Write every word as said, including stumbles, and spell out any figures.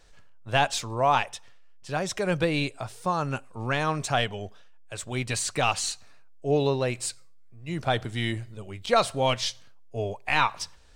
That's right. Today's going to be a fun roundtable as we discuss All Elite's new pay-per-view that we just watched, All Out.